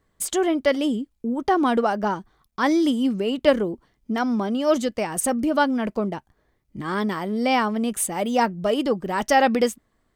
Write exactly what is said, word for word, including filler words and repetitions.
ರೆಸ್ಟೋರೆಂಟಲ್ಲಿ ಊಟ ಮಾಡ್ವಾಗ ಅಲ್ಲಿ ವೇಯ್ಟರ್ರು ನಮ್ ಮನೆಯೋರ್ ಜೊತೆ ಅಸಭ್ಯವಾಗ್ ನಡ್ಕೊಂಡ, ನಾನ್ ಅಲ್ಲೇ ಅವನಿಗ್ ಸರ್ಯಾಗ್ ಬೈದು ಗ್ರಾಚಾರ ಬಿಡಿಸ್ದೆ.